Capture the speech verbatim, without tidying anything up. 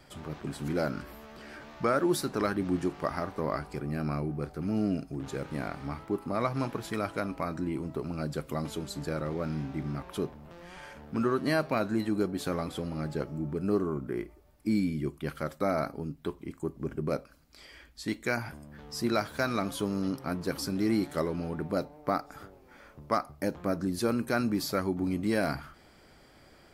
empat puluh sembilan. Baru setelah dibujuk Pak Harto akhirnya mau bertemu, ujarnya. Mahfud malah mempersilahkan Fadli untuk mengajak langsung sejarawan dimaksud. Menurutnya Fadli juga bisa langsung mengajak Gubernur D I Yogyakarta untuk ikut berdebat. Sikah, silahkan langsung ajak sendiri kalau mau debat, Pak. Pak Ed Fadlizon kan bisa hubungi dia.